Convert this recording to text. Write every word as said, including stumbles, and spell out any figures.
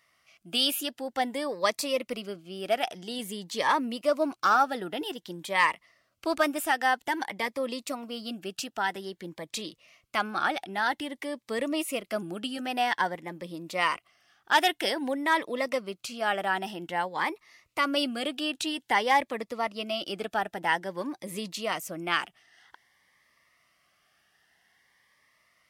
தேசிய பூப்பந்து ஒற்றையர் பிரிவு வீரர் லீ ஜிஜியா மிகவும் ஆவலுடன் இருக்கின்றார். பூப்பந்து சகாப்தம் டத்தோ லீ சொங்வேயின் வெற்றி பாதையை பின்பற்றி தம்மால் நாட்டிற்கு பெருமை சேர்க்க முடியுமென அவர் நம்புகின்றார். அதற்கு முன்னாள் உலக வெற்றியாளரான ஹென்ராவான் தம்மை மெருகேற்றி தயார்படுத்துவார் என எதிர்பார்ப்பதாகவும் ஜிஜியா சொன்னார்.